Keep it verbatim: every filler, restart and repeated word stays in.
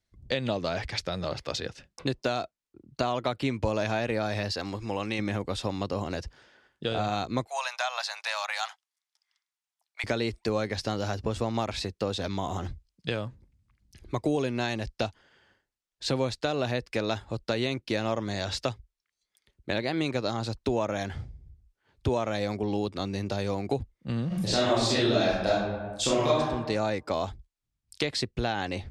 ennaltaehkäistään tällaiset asiat. Nyt tää, tää alkaa kimpoilla ihan eri aiheeseen, mutta mulla on niin mehukas homma tohon, että joo, ää, mä kuulin tällaisen teorian, mikä liittyy oikeastaan tähän, että vois vaan marssia toiseen maahan. Joo. Mä kuulin näin, että se voisi tällä hetkellä ottaa jenkkien armeijasta melkein minkä tahansa tuoreen, tuoreen jonkun luutnantin tai jonkun. Mm. Ja sanoa sillä, että sulla on kaksi tuntia aikaa. Keksi plääni,